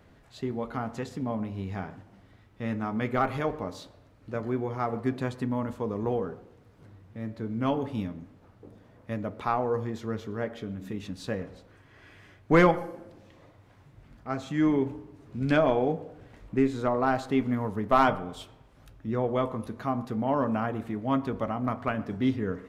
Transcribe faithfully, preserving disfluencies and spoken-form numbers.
see what kind of testimony he had. And uh, may God help us that we will have a good testimony for the Lord and to know him and the power of his resurrection, Ephesians says. Well, as you know, this is our last evening of revivals. You're welcome to come tomorrow night if you want to, but I'm not planning to be here.